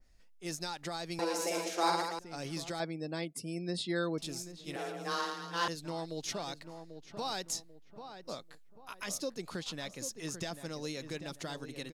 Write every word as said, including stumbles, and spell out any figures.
is not driving the same truck. Uh, he's driving the nineteen this year, which is, you know, not, not his normal truck. But, look, I still think Christian Eckes is definitely a good enough driver to get a